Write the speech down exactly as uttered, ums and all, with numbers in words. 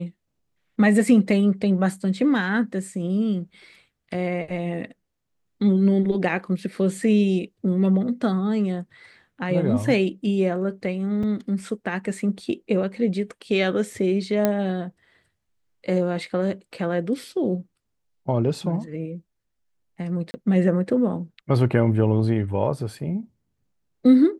Mas assim, tem, tem bastante mata, assim, é, um- num lugar como se fosse uma montanha. Aí eu não Legal. sei. E ela tem um, um sotaque assim que eu acredito que ela seja. Eu acho que ela, que ela é do sul. Olha Mas só. é, é muito, mas é muito bom. Mas o que é um violãozinho e voz, assim? Uhum.